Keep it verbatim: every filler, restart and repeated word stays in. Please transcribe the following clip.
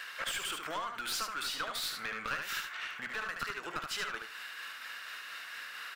Sur ce point, de simples silences, même brefs, lui permettraient de repartir avec